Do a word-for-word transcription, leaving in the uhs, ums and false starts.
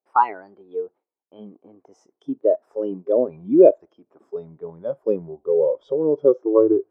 fire unto you, and, and to keep that flame going. You have to keep the flame going. That flame will go off. Someone else has to light it.